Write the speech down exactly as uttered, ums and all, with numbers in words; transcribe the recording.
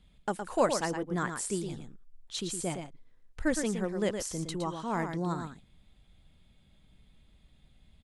"Of course I would not see him," she said, pursing her lips into a hard line.